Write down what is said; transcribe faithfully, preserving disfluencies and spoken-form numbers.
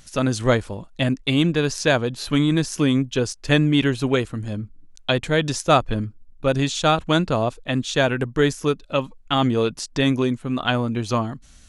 on his rifle and aimed at a savage swinging a sling just ten meters away from him. I tried to stop him, but his shot went off and shattered a bracelet of amulets dangling from the islander's arm.